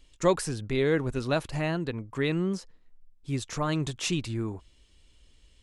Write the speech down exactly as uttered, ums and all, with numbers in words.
strokes his beard with his left hand and grins. He's trying to cheat you.